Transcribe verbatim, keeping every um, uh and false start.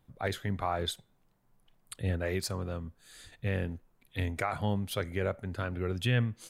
ice cream pies, and I ate some of them and and got home so I could get up in time to go to the gym.